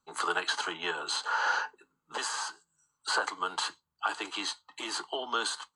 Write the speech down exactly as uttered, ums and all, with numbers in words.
for the next three years. This settlement, I think, is is almost